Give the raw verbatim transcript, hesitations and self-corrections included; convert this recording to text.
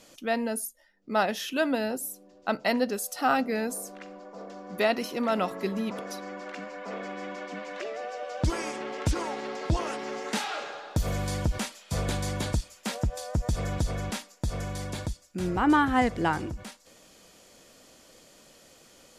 wenn es mal schlimm ist, am Ende des Tages werde ich immer noch geliebt. Mama halblang.